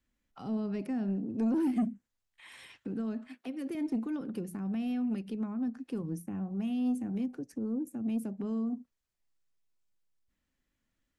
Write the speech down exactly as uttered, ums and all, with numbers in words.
Ờ, với cả đúng rồi. Đúng rồi, em sẽ thích ăn trứng cút lộn kiểu xào me không? Mấy cái món mà cứ kiểu xào me, xào me các thứ, xào me xào bơ.